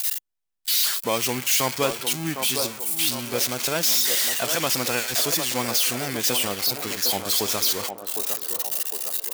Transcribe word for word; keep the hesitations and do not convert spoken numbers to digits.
Bah j'ai envie de toucher un peu à tout et puis, puis bah ça m'intéresse. Après bah ça m'intéresse aussi de jouer un instrument, mais ça j'ai l'impression que je le ferai un peu trop tard, tu vois.